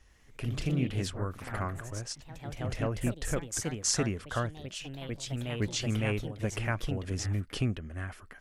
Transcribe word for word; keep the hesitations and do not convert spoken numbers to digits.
continued his work of conquest until he took the city of Carthage, which he made the capital of his new kingdom in Africa.